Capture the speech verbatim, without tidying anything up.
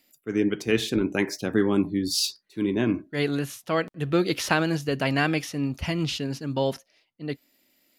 for the invitation, and thanks to everyone who's tuning in. Great. Let's start. The book examines the dynamics and tensions involved in the